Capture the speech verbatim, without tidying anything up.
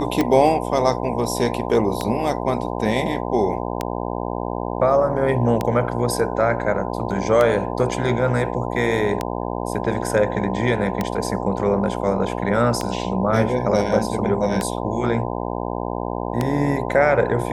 Que bom falar com você aqui pelo Zoom. Há quanto tempo? Fala, meu irmão, como é que você tá, cara? Tudo jóia? Tô te ligando aí porque você teve que sair aquele dia, né? Que a gente tá se encontrando lá na escola das crianças e tudo É mais, aquela conversa verdade, é sobre verdade. homeschooling. E, cara, eu